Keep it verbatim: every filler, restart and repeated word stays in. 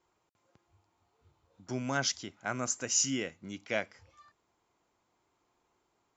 бумажки анастасия никак